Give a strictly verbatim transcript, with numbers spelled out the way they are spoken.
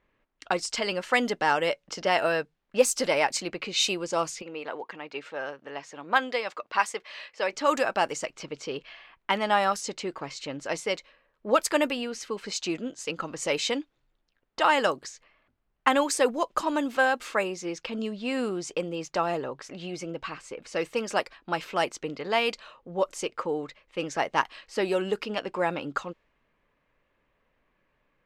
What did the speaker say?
I was telling a friend about it today, or yesterday actually, because she was asking me, like, what can I do for the lesson on Monday? I've got passive. So I told her about this activity. And then I asked her two questions. I said, what's going to be useful for students in conversation? Dialogues. And also, what common verb phrases can you use in these dialogues using the passive? So things like, my flight's been delayed, what's it called? Things like that. So you're looking at the grammar in context.